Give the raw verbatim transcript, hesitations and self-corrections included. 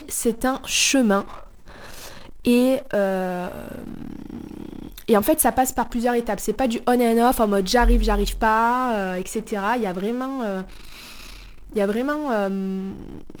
c'est un chemin. Et, euh, et en fait ça passe par plusieurs étapes, c'est pas du on and off en mode j'arrive, j'arrive pas, euh, et cetera. Il y a vraiment, euh, il y a vraiment euh,